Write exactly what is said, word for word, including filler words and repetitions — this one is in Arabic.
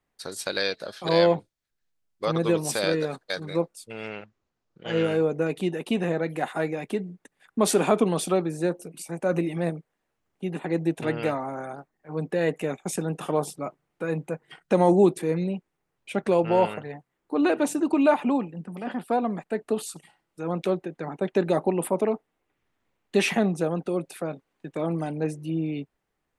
مسلسلات، افلام، اه، برضه كوميديا بتساعد المصريه الحاجات دي. بالظبط. مم. ايوه مم. ايوه، ده اكيد اكيد هيرجع حاجه اكيد. المسرحيات المصريه بالذات مسرحيات عادل امام، اكيد الحاجات دي مم. ترجع. آه، وانت قاعد كده تحس ان انت خلاص، لا انت انت انت موجود، فاهمني؟ بشكل او باخر مم. يعني. كلها بس دي كلها حلول، انت في الاخر فعلا محتاج تفصل. زي ما انت قلت، انت محتاج ترجع كل فتره تشحن، زي ما انت قلت فعلا، تتعامل مع الناس دي